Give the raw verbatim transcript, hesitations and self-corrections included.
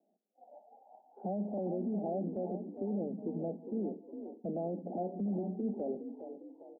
has already had that experience with Messi, and now it's happening with people.